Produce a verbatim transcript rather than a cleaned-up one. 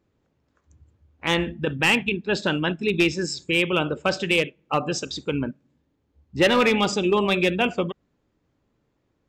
and the bank interest on monthly basis is payable on the first day of the subsequent month. January மாசம் loan வாங்கி இருந்தால் February